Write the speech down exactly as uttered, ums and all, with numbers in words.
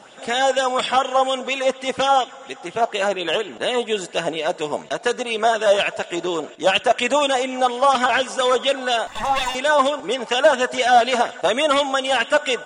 هذا محرم بالاتفاق باتفاق أهل العلم، لا يجوز تهنئتهم. أتدري ماذا يعتقدون؟ يعتقدون إن الله عز وجل هو إله من ثلاثة آلهة، فمنهم من يعتقد